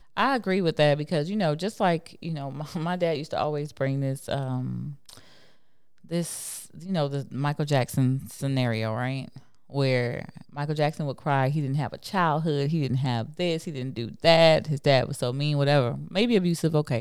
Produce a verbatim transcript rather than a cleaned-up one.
I agree with that because, you know, just like, you know, my, my dad used to always bring this, um, this, you know, the Michael Jackson scenario, right? Where Michael Jackson would cry. He didn't have a childhood. He didn't have this. He didn't do that. His dad was so mean, whatever. Maybe abusive, okay.